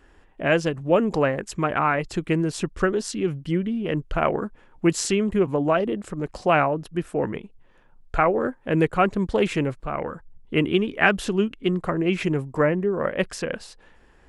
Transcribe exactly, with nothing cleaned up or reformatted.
as at one glance my eye took in the supremacy of beauty and power which seemed to have alighted from the clouds before me. Power and the contemplation of power, in any absolute incarnation of grandeur or excess,